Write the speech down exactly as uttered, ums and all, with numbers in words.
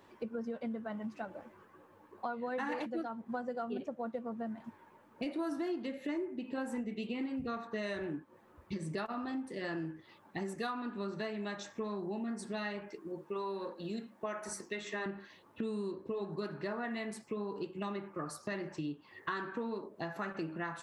it was your independent struggle? Or were uh, the, the, was, was the government yeah. supportive of women? It was very different because in the beginning of the um, his government, um, his government was very much pro women's rights, pro youth participation, pro pro good governance, pro economic prosperity, and pro uh, fighting corruption.